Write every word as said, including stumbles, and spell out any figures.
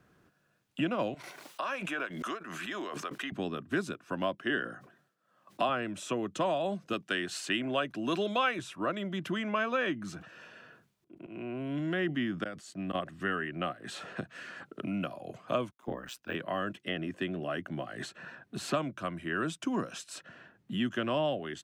You know, I get a good view of the people that visit from up here. I'm so tall that they seem like little mice running between my legs. Maybe that's not very nice. No, of course, they aren't anything like mice. Some come here as tourists. You can always